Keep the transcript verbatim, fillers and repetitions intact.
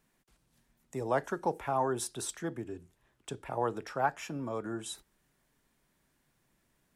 The electrical power is distributed to power the traction motors